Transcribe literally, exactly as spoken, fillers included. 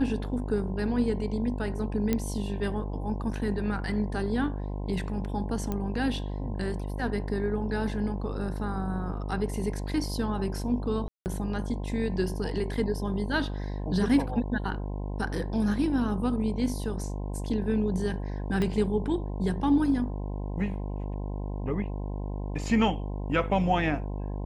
Je trouve que vraiment il y a des limites. Par exemple, même si je vais re- rencontrer demain un Italien et je comprends pas son langage, euh, tu sais, avec le langage, non, co- euh, enfin, avec ses expressions, avec son corps, son attitude, son- les traits de son visage, On peut j'arrive quand même à, enfin, euh, on arrive à avoir une idée sur ce ce qu'il veut nous dire. Mais avec les robots, il n'y a pas moyen. Oui, bah oui. Et sinon, il n'y a pas moyen.